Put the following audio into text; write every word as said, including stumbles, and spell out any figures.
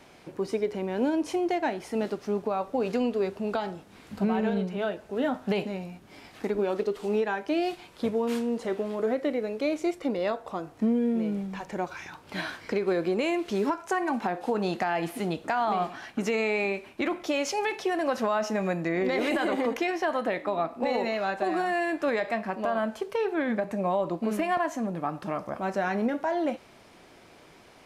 보시게 되면은 침대가 있음에도 불구하고 이 정도의 공간이 더 음. 마련이 되어 있고요. 네. 네. 그리고 여기도 동일하게 기본 제공으로 해드리는 게 시스템 에어컨 음. 네, 다 들어가요. 그리고 여기는 비확장형 발코니가 있으니까 네. 이제 이렇게 식물 키우는 거 좋아하시는 분들 네. 여기다 놓고 키우셔도 될 것 같고 네, 네, 맞아요. 혹은 또 약간 간단한 뭐. 티테이블 같은 거 놓고 음. 생활하시는 분들 많더라고요. 맞아요. 아니면 빨래.